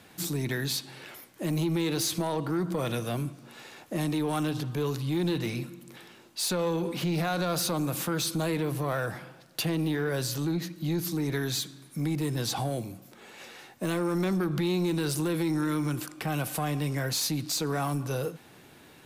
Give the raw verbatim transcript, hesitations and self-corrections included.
leaders, and he made a small group out of them, and he wanted to build unity. So he had us on the first night of our tenure as youth leaders meet in his home. And I remember being in his living room and kind of finding our seats around the